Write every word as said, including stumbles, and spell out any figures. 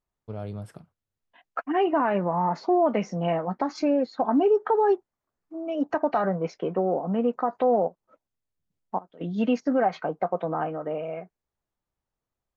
これありますか？海外は、そうですね。私、そう、アメリカは、ね、行ったことあるんですけど、アメリカと、あとイギリスぐらいしか行ったことないので、